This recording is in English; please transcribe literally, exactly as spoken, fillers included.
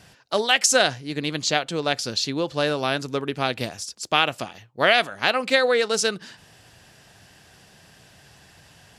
Alexa, you can even shout to Alexa. She will play the Lions of Liberty podcast. Spotify, wherever. I don't care where you listen.